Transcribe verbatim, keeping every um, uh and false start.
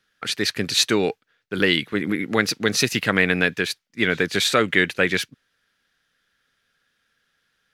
much this can distort the league. When when City come in and they're just, you know, they're just so good, they just